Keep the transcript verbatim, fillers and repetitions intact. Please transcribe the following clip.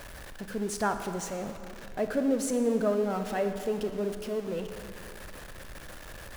I couldn't stop for the sale. I couldn't have seen them going off. I think it would have killed me.